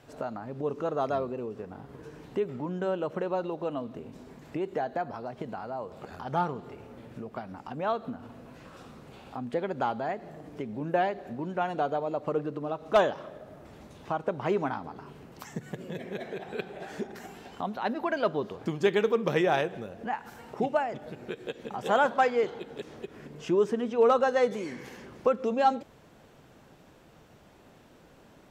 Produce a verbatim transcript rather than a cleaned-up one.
असताना हे बोरकर दादा वगैरे होते ना, ते गुंड लफडेबाज लोक नव्हते, ते त्या त्या भागाचे दादा होते, आधार होते लोकांना. आम्ही आहोत ना, आमच्याकडे दादा आहेत, ते गुंड आहेत. गुंड आणि दादा मला फरक जर तुम्हाला कळला, फार तर भाई म्हणा आम्हाला. आमचं आम्ही कुठे लपवतो? तुमच्याकडे पण भाई आहेत ना? नाही, खूप आहेत, असायलाच पाहिजेत. शिवसेनेची ओळखच आहे ती. पण तुम्ही आम